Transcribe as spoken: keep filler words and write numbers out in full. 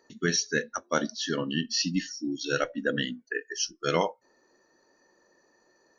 di queste apparizioni si diffuse rapidamente e superò